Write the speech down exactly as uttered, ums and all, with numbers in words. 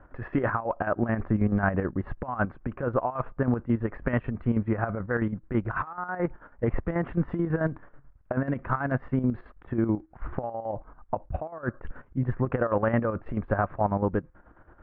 to see how Atlanta United responds, because often with these expansion teams, you have a very big high expansion season, and then it kind of seems to fall apart. You just look at Orlando, it seems to have fallen a little bit